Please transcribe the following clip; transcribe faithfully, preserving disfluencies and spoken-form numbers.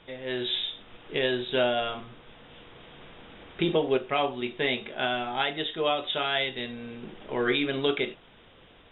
as as um, people would probably think. Uh, I just go outside and or even look at